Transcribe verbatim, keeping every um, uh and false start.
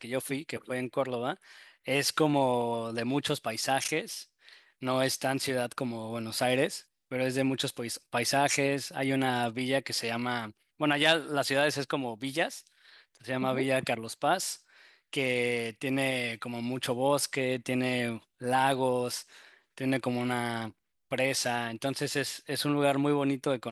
que yo fui, que fue en Córdoba, es como de muchos paisajes, no es tan ciudad como Buenos Aires, pero es de muchos pais- paisajes. Hay una villa que se llama, bueno, allá las ciudades es como villas, se llama Ujú. Villa Carlos Paz, que tiene como mucho bosque, tiene lagos, tiene como una presa, entonces es, es un lugar muy bonito de